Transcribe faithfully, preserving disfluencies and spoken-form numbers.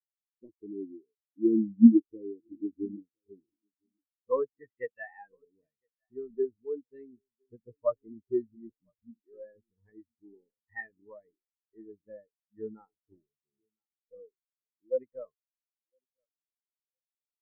fucking idiot. When you were playing with him. So let's just get that out of the way. You know, there's one thing that the fucking kids who used to beat your ass in high school had right. It is that you're not cool. So let it go.